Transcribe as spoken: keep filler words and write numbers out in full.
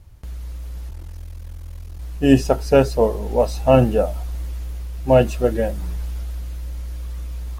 His successor was Hanja Maijwegen.